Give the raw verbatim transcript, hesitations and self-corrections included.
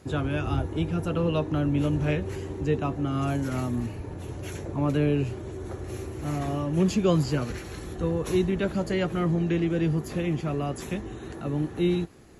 যাবে। আর এই খাঁচাটা হলো আপনার মিলন ভাইয়ের, যেটা আপনার আমাদের মুন্সিগঞ্জ যাবে। তো এই দুইটা খাঁচাই আপনার হোম ডেলিভারি হচ্ছে ইনশাল্লাহ আজকে। এবং এই